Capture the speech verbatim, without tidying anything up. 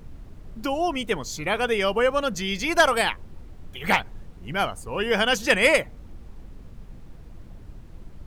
どう見ても白髪でヨボヨボのジジイだろが。っていうか今はそういう話じゃねえ。